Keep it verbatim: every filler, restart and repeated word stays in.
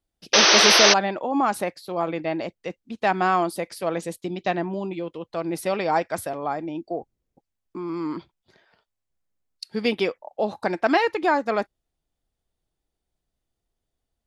ehkä se sellainen oma seksuaalinen, että, että mitä mä oon seksuaalisesti, mitä ne mun jutut on, niin se oli aika sellainen niin kuin, mm, hyvinkin ohkainen. Mä jotenkin ajatellut, että